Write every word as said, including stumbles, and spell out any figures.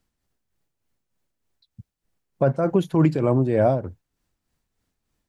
पता कुछ थोड़ी चला मुझे यार।